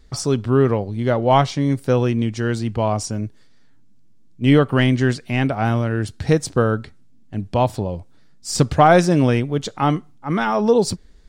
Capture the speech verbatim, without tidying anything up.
Absolutely brutal. You got Washington, Philly, New Jersey, Boston, New York Rangers and Islanders, Pittsburgh, and Buffalo. Surprisingly, which I'm I'm a little